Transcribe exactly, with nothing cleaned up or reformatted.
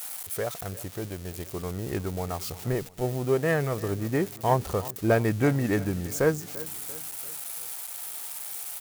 faire un petit peu de mes économies et de mon argent. Mais pour vous donner un ordre d'idée, entre l'année deux mille et deux mille seize,